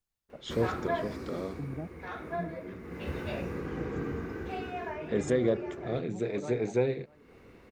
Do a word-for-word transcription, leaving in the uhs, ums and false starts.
شفت شفت اه. الفيلم ده. ازاي جت اه ازاي ازاي ازاي